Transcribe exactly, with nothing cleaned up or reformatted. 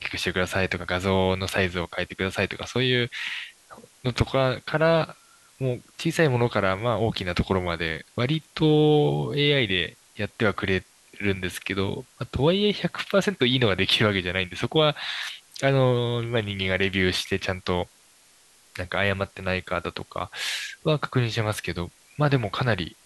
きくしてくださいとか、画像のサイズを変えてくださいとか、そういうのとかから、もう小さいものからまあ大きなところまで、割と エーアイ でやってはくれるんですけど、まあとはいえひゃくパーセントいいのができるわけじゃないんで、そこは、あの、まあ、人間がレビューしてちゃんと、なんか誤ってないかだとかは確認してますけど、まあでもかなり